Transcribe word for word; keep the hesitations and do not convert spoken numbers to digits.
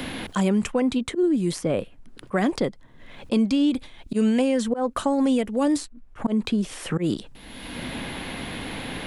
I am twenty-two, you say. Granted. Indeed, you may as well call me at once twenty-three.